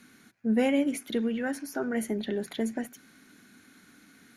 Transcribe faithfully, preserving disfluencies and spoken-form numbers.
Vere distribuyó a sus hombres entre los tres bastiones.